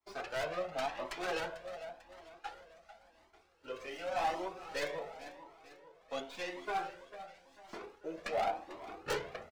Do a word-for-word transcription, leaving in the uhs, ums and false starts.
sacando más afuera. Lo que yo hago, dejo ochenta un cuarto.